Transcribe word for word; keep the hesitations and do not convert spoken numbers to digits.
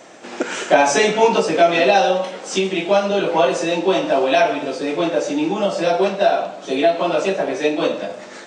Cada seis puntos se cambia de lado, siempre y cuando los jugadores se den cuenta, o el árbitro se dé cuenta. Si ninguno se da cuenta, seguirán jugando así hasta que se den cuenta.